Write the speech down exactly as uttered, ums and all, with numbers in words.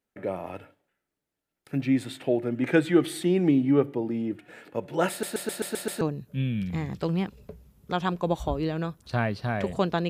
God. And Jesus told him, because you have seen me, you have believed. But blessed อืมอ่าตรงเนี้ยเราทำกบข.อยู่แล้วเนาะใช่ๆทุกคนตอนนี้